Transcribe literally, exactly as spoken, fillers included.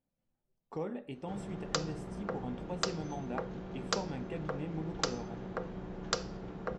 Cole est ensuite investi pour un troisième mandat et forme un cabinet monocolore.